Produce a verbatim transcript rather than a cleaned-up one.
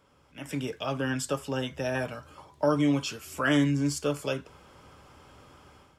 significant other and stuff like that, or arguing with your friends and stuff like that.